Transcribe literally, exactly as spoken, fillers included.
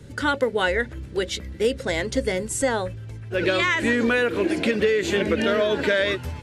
copper wire, which they plan to then sell. They got yes. a few medical conditions, but they're okay.